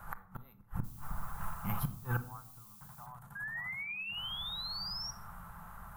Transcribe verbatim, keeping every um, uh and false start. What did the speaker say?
for me. And he didn't want to, and Sean didn't want to.